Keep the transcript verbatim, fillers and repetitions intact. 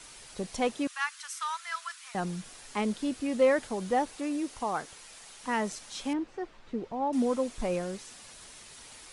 to take you back to Sawmill with him, and keep you there till death do you part, as chanceth to all mortal pairs.